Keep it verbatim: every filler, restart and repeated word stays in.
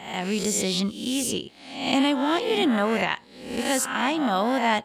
every decision easy. And I want you to know that, because I know that